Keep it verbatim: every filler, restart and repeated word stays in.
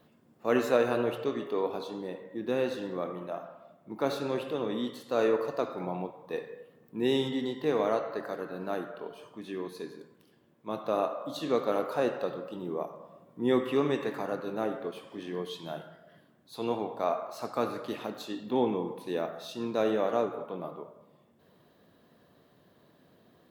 ファリサイ派の人々をはじめユダヤ人は皆、昔の人の言い伝えを固く守って、念入りに手を洗ってからでないと食事をせず、また市場から帰った時には、身を清めてからでないと食事をしない。その他、杯、鉢、銅の器や寝台を洗うことなど、